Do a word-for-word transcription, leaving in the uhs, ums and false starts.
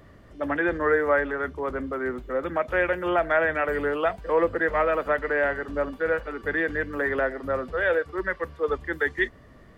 இந்த மனித நுழைவாயில் இறக்குவது என்பது இருக்கிறது. மற்ற இடங்கள்லாம் மேலை நாடுகளில் எல்லாம் எவ்வளவு பெரிய பாதாள சாக்கடையாக இருந்தாலும் சரி, அது பெரிய நீர்நிலைகளாக இருந்தாலும் சரி, அதை தூய்மைப்படுத்துவதற்கு இன்றைக்கு